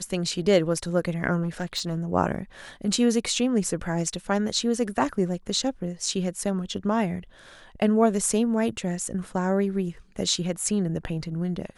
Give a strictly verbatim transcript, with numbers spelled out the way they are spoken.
thing she did was to look at her own reflection in the water, and she was extremely surprised to find that she was exactly like the shepherdess she had so much admired, and wore the same white dress and flowery wreath that she had seen in the painted window.